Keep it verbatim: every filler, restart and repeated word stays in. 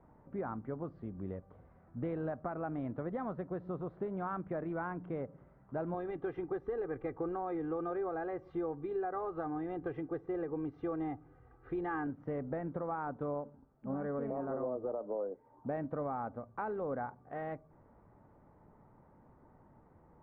più ampio possibile del Parlamento. Vediamo se questo sostegno ampio arriva anche dal Movimento cinque Stelle, perché è con noi l'onorevole Alessio Villarosa, Movimento cinque Stelle, Commissione Finanze. Ben trovato, onorevole Villarosa. A voi. Ben trovato. Allora, eh,